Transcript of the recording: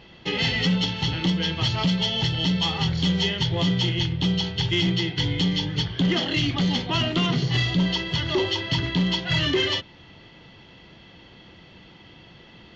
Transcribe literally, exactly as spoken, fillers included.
La nube pasa como pasa el tiempo aquí. Di, di, di. Y arriba sus palmas.